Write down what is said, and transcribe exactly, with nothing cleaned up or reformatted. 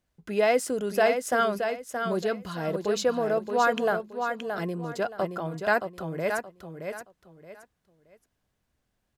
You. P. I. सुरू जायत सावन म्हजें भायर पयशे मोडप वाडलां आनी म्हज्या अकावंटांत थोडेच